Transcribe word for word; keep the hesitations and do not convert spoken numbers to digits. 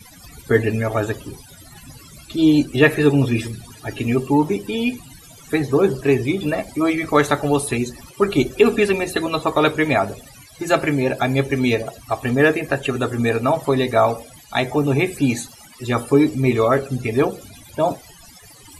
perdendo minha voz aqui, que já fiz alguns vídeos aqui no YouTube e fez dois ou três vídeos, né? E hoje vim conversar com vocês, porque eu fiz a minha segunda sacola premiada. Fiz a primeira, a minha primeira, a primeira tentativa da primeira não foi legal. Aí quando eu refiz, já foi melhor, entendeu? Então,